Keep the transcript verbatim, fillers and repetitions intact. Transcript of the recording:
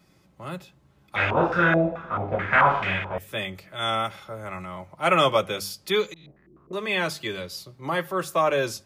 What? Listen, I'm compassionate, I think. Uh, I don't know. I don't know about this. Do, let me ask you this. My first thought is,